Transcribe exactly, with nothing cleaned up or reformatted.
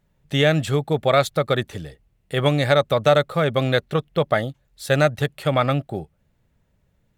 ତିଆନଝୁକୁ ପରାସ୍ତ କରିଥିଲେ ଏବଂ ଏହାର ତଦାରଖ ଏବଂ ନେତୃତ୍ୱ ପାଇଁ ସେନାଧ୍ୟକ୍ଷମାନଙ୍କୁ